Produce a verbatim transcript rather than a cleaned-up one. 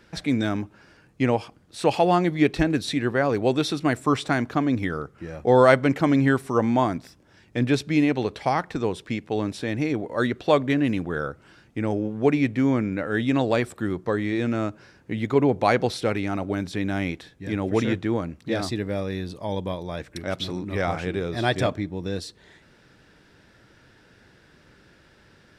Asking them, you know, so how long have you attended Cedar Valley? Well, this is my first time coming here. Yeah. Or I've been coming here for a month. And just being able to talk to those people and saying, hey, are you plugged in anywhere? You know, what are you doing? Are you in a life group? Are you in a, you go to a Bible study on a Wednesday night? Yeah, you know, what sure. are you doing? Yeah, yeah, Cedar Valley is all about life groups. Absolutely. No, no yeah, question. It is. And I yeah. tell people this.